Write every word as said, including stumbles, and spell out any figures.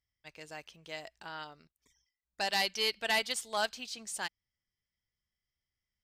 as I can get. Um, but I did, but I just love teaching science.